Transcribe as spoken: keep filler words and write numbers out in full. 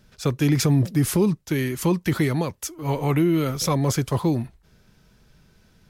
Så att det är, liksom, det är fullt, i, fullt i schemat. Har, har du samma situation?